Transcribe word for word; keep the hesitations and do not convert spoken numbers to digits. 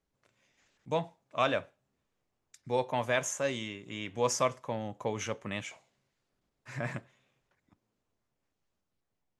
Bom, olha, boa conversa e, e boa sorte com, com o japonês.